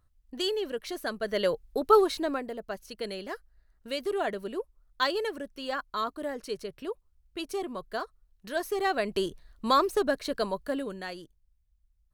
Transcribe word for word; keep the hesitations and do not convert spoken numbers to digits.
దీని వృక్షసంపదలో ఉపఉష్ణమండల పచ్చికనేల, వెదురు అడవులు, అయనవృత్తీయ ఆకురాల్చే చెట్లు, పిచర్ మొక్క, డ్రోసెరా వంటి మాంసభక్షక మొక్కలు ఉన్నాయి.